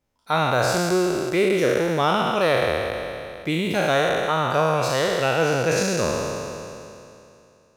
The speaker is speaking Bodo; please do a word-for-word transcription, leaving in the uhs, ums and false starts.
आं दासिमबो बे बिजाबखौ मानो फरायाखै बेनि थाखाय आं गावनि सायाव रागा जोंगासिनो दं।